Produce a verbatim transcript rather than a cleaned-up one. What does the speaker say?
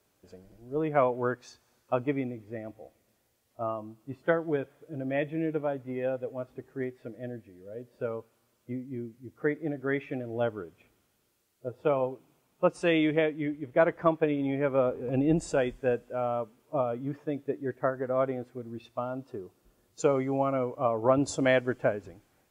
Really how it works, I'll give you an example. Um, you start with an imaginative idea that wants to create some energy, right? So you, you, you create integration and leverage. Uh, so let's say you have, you, you've got a company and you have a, an insight that uh, uh, you think that your target audience would respond to. So you want to uh, run some advertising.